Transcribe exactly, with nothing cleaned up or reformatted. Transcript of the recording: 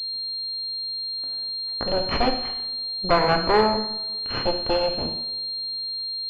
Включить Балабол четыре.